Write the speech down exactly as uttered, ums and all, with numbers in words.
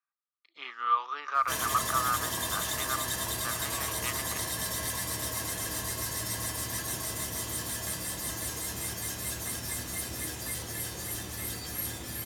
Hirurogeigarren hamarkadaren hasieran berria irenik.